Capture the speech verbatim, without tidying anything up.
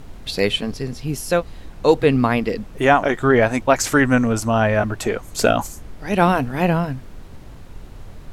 conversations. He's so open-minded. Yeah, I agree. I think Lex Fridman was my number two. So right on, right on.